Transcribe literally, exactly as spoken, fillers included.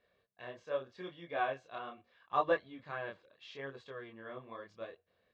And so the two of you guys, um, I'll let you kind of share the story in your own words, but